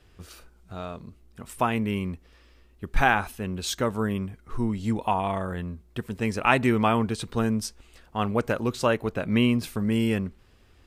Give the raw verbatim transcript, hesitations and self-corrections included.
um, you know, finding your path and discovering who you are, and different things that I do in my own disciplines on what that looks like, what that means for me. And